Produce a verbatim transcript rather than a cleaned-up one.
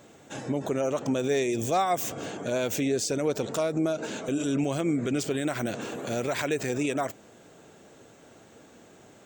ممكن الرقم هذا يتضاعف في السنوات القادمة. المهم بالنسبة لنا احنا الرحلات هذه نعرف